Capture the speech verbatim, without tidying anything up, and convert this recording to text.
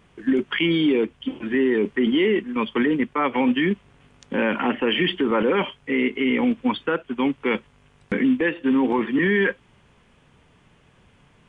le prix qui nous est payé, notre lait n'est pas vendu euh, à sa juste valeur et, et on constate donc euh, une baisse de nos revenus